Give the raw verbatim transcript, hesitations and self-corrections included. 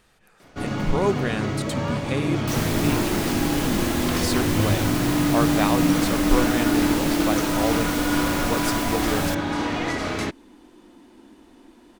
and programmed to behave and think in a certain way. Our values are programmed into us by all of what's what we're